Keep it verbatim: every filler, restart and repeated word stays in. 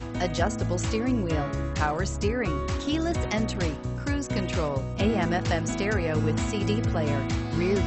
adjustable steering wheel, power steering, keyless entry, cruise control, A M F M stereo with C D player, rear